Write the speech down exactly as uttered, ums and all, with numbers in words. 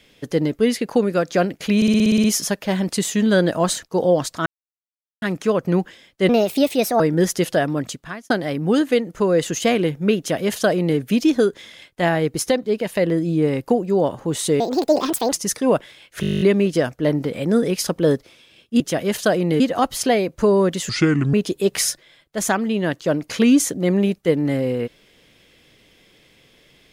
den britiske komiker John Cleese, så kan han tilsyneladende også gå over stregen. Det har han gjort nu. Den fireogfirs-årige medstifter af Monty Python er i modvind på sociale medier efter en vittighed, der bestemt ikke er faldet i god jord hos en hel del af hans fans. Det skriver flere medier, blandt andet Ekstrabladet, efter en, et opslag på det sociale medie X, der sammenligner John Cleese, nemlig den... Øh